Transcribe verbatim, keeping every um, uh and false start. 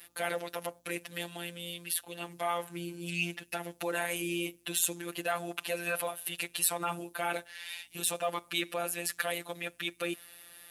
O cara voltava preto, minha mãe me, me esculhambava, menino, tu tava por aí, tu sumiu aqui da rua, porque às vezes ela falava, fica aqui só na rua, cara. Eu soltava pipa, às vezes caía com a minha pipa e